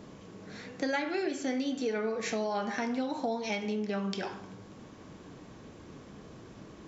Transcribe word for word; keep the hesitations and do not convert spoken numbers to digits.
the library recently did a roadshow on Han Yong Hong and Lim Leong Geok